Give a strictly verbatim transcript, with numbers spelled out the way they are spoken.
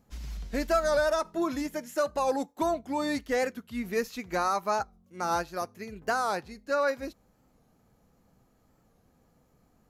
Então, galera, a polícia de São Paulo conclui o inquérito que investigava Nájila Trindade. Então, a investigação...